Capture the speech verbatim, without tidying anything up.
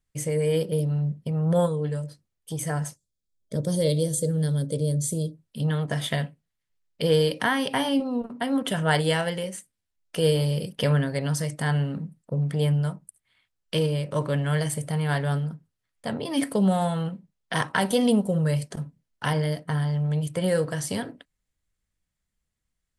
se dé en, en módulos, quizás. Capaz debería ser una materia en sí y no un taller. Eh, hay, hay, hay muchas variables que, que, bueno, que no se están cumpliendo eh, o que no las están evaluando. También es como, ¿a, a quién le incumbe esto? ¿Al, al Ministerio de Educación?